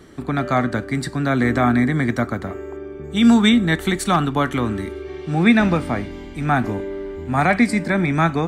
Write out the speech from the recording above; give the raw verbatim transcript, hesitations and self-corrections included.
అనుకున్న కారు దక్కించుకుందా లేదా అనేది మిగతా కథ. ఈ మూవీ నెట్ఫ్లిక్స్లో అందుబాటులో ఉంది. Movie number five, Imago. Marathi చిత్రం ఇమాగో